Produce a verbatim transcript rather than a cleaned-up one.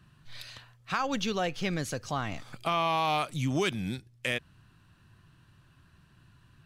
How would you like him as a client? Uh, you wouldn't. And